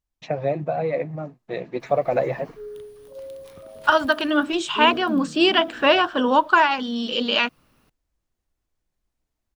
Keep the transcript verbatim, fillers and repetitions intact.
شغال بقى يا اما ب- بيتفرج على اي حاجه. قصدك ان مفيش حاجة مثيرة كفاية في الواقع ال-